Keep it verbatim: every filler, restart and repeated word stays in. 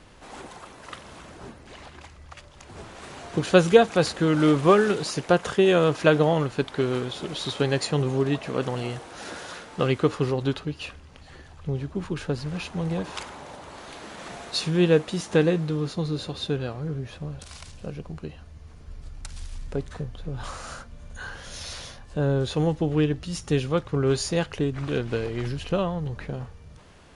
Faut que je fasse gaffe parce que le vol, c'est pas très euh, flagrant le fait que ce, ce soit une action de voler, tu vois, dans les dans les coffres, ce genre de trucs. Donc du coup, faut que je fasse vachement gaffe. Suivez la piste à l'aide de vos sens de sorceleur. Oui, oui, ça, ça j'ai compris. Pas être con, ça va. Euh, sûrement pour brouiller les pistes, et je vois que le cercle est, euh, bah, est juste là, hein, donc... Euh...